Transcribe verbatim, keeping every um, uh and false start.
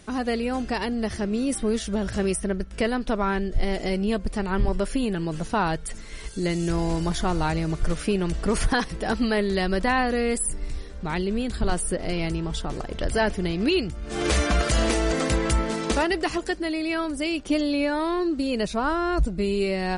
هذا اليوم كأنه خميس ويشبه الخميس. أنا بتكلم طبعا نيابة عن الموظفين الموظفات لأنه ما شاء الله عليهم مكروفين ومكروفات. أما المدارس معلمين خلاص يعني ما شاء الله إجازات ونايمين. فنبدأ حلقتنا لليوم زي كل يوم بنشاط ب